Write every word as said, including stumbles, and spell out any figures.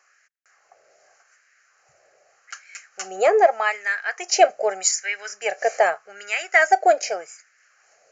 У меня нормально, а ты чем кормишь своего сберкота? У меня еда закончилась.